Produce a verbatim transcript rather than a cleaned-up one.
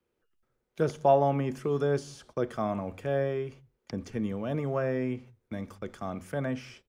Just follow me through this, click on OK, continue anyway, and then click on finish.